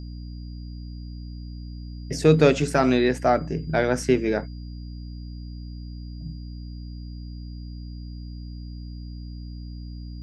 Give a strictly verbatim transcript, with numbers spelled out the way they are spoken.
E sotto ci stanno i restanti, la classifica.